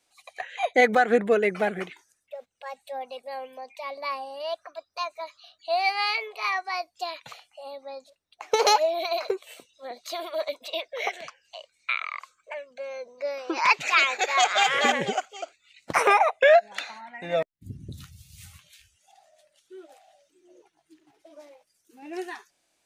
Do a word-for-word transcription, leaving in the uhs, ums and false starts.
एक बार फिर बोल, एक बार फिर। चोरी का मसाला है, एक पत्ता का हिरण का बच्चा है, बच्चा मुझे अच्छा